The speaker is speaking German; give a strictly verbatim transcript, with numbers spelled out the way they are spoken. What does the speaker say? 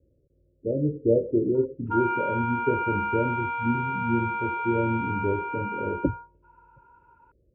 Damit gab der erste große Anbieter von Fernbuslinienverkehren in Deutschland auf.